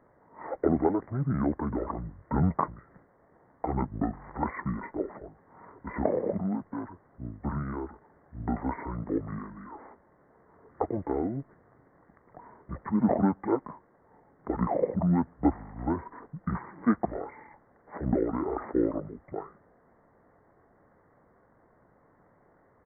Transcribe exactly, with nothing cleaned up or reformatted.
Al hoewel ek nie die hele tyd daaraan dink nie, kan ek bewus wees daarvan. Is 'n groter, breër bewussyn waarmee jy leef. Ek onthou die tweede groot plek wat die groot bewus effek was van daardie ervaring op my.